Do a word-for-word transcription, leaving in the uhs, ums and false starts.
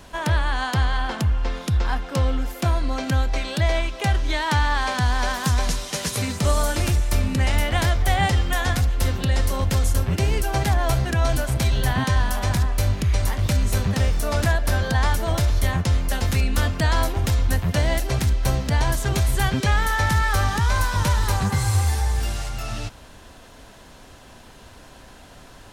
Ακολουθώ μόνο τι λέει η καρδιά. Στην πόλη η μέρα περνά και βλέπω πόσο γρήγορα ο χρόνος κυλά. Αρχίζω τρέχω να προλάβω πια, τα βήματά μου με φέρνουν κοντά σου ξανά.